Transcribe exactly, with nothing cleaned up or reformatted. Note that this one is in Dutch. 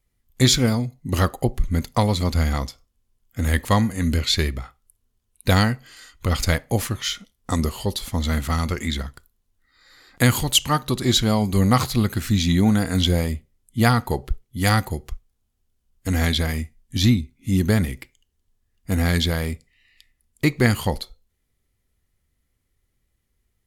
Israël brak op met alles wat hij had en hij kwam in Beerseba. Daar bracht hij offers aan de God van zijn vader Isaac. En God sprak tot Israël door nachtelijke visioenen en zei: Jacob, Jacob. En hij zei: Zie, hier ben ik. En hij zei: Ik ben God.